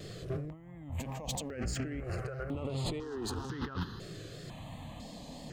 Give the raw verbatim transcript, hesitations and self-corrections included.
moved across the red screens. We've done another series of big up